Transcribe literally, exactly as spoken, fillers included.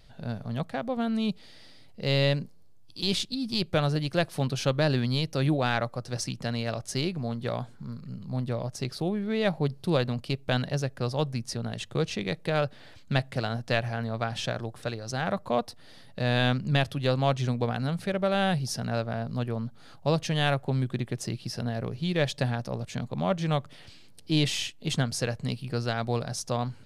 a nyakába venni, és így éppen az egyik legfontosabb előnyét, a jó árakat veszítené el a cég, mondja, mondja a cég szóvivője, hogy tulajdonképpen ezekkel az addicionális költségekkel meg kellene terhelni a vásárlók felé az árakat, mert ugye a marginunkba már nem fér bele, hiszen eleve nagyon alacsony árakon működik a cég, hiszen erről híres, tehát alacsonyak a marginok, és, és nem szeretnék igazából ezt a